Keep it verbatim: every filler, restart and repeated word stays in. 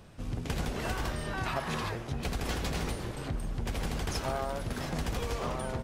사,